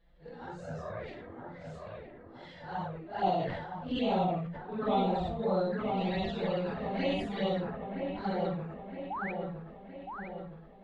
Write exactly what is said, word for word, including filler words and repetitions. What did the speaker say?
Uh, he, um, we were on the floor, we were on the bench, we were on the basement, um,